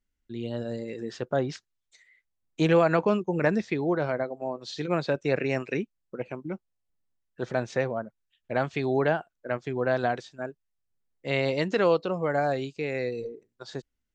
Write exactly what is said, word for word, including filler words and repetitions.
liga de, de ese país. Y lo ganó con, con grandes figuras, ¿verdad? Como, no sé si lo conoces a Thierry Henry, por ejemplo, el francés, bueno, gran figura, gran figura del Arsenal. Eh, entre otros, ¿verdad? Ahí que, no sé,